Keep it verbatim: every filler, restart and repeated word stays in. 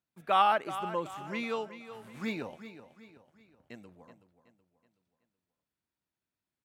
of God is the most real, real in the world.